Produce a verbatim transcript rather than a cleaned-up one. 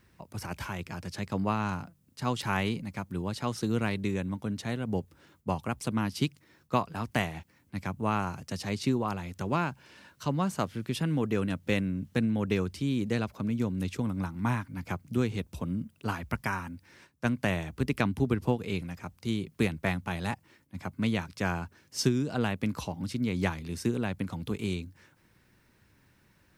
ภาษาไทยก็อาจจะใช้คำว่าเช่าใช้นะครับหรือว่าเช่าซื้อรายเดือนบางคนใช้ระบบบอกรับสมาชิกก็แล้วแต่นะครับว่าจะใช้ชื่อว่าอะไรแต่ว่าคำว่า subscription model เนี่ยเป็นเป็นโมเดลที่ได้รับความนิยมในช่วงหลังๆมากนะครับด้วยเหตุผลหลายประการตั้งแต่พฤติกรรมผู้บริโภคเองนะครับที่เปลี่ยนแปลงไปแล้วนะครับไม่อยากจะซื้ออะไรเป็นของชิ้นใหญ่ๆหรือซื้ออะไรเป็นของตัวเอง